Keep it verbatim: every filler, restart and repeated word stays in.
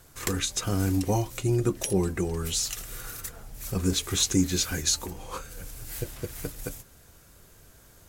First time walking the corridors of this prestigious high school.